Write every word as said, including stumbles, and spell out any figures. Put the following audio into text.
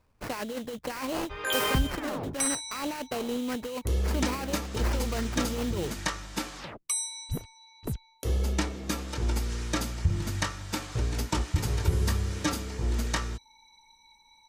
शागिर्द चाहे त संस्कृत पिण आला तइलीम जो सुधारित हिस्सो बणिजी वेंदो।